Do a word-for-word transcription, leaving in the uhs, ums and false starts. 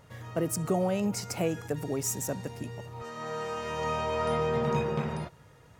but it's going to take the voices of the people.